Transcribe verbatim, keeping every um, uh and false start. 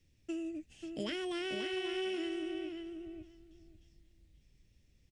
La la la.